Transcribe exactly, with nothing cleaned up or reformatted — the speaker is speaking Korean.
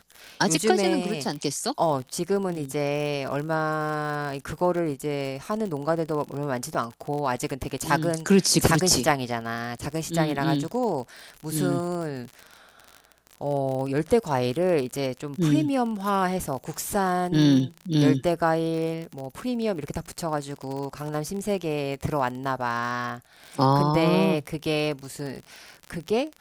아직까지는 그렇지 요즘에 않겠어? 어 지금은 음. 이제 얼마 그거를 이제 하는 농가들도 얼마 많지도 않고 아직은 되게 음, 작은 그렇지, 작은 그렇지. 시장이잖아. 작은 음, 시장이라 음, 가지고 음, 무슨 어 열대 과일을 이제 좀 음, 프리미엄화해서 국산 음, 음. 열대 과일 뭐 프리미엄 이렇게 다 붙여가지고 강남 심세계에 들어왔나 봐. 아, 근데 그게 무슨 그게